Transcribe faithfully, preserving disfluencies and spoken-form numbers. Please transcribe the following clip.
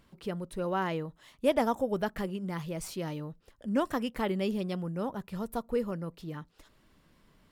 kia mutwe wayo yendaga kugutha kagi na hĩa ciayo no kagi kari na ihenya muno gakihota kwihonokia